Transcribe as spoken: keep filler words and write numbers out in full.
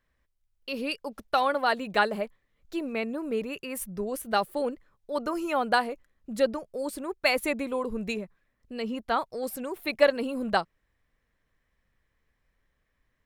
ਇਹ ਉਕਤਾਉਣ ਵਾਲੀ ਗੱਲ ਹੈ ਕੀ ਮੈਨੂੰ ਮੇਰੇ ਇਸ ਦੋਸਤ ਦਾ ਫੋਨ ਉਦੋਂ ਹੀ ਆਉਂਦਾ ਹੈ ਜਦੋਂ ਉਸ ਨੂੰ ਪੈਸੇ ਦੀ ਲੋੜ ਹੁੰਦੀ ਹੈ, ਨਹੀਂ ਤਾਂ ਉਸ ਨੂੰ ਫਿਕਰ ਨਹੀਂ ਹੁੰਦਾ।